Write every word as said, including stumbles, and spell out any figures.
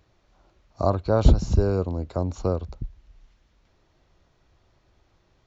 аркаша северный концерт